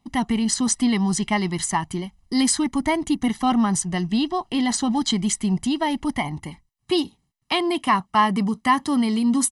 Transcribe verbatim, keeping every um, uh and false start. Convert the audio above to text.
Per il suo stile musicale versatile, le sue potenti performance dal vivo e la sua voce distintiva e potente. P. N K ha debuttato nell'industria